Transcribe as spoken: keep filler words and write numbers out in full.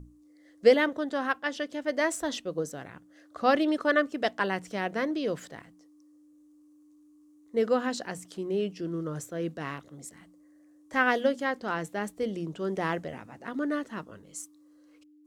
ولم کن تا حقش را کف دستش بگذارم. کاری میکنم که به غلط کردن بیفتد. نگاهش از کینه جنون آسایی برق میزد. تقلا کرد تا از دست لینتون در برود اما نتوانست.